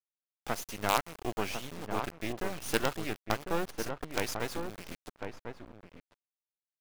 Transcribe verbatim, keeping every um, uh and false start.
Pastinaken, Auberginen, rote Beete, Sellerie und Mangold sind preisweise unbeliebt.